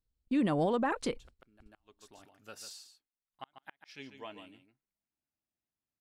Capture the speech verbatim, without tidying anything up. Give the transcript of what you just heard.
You know all about it. Looks like this. I'm actually running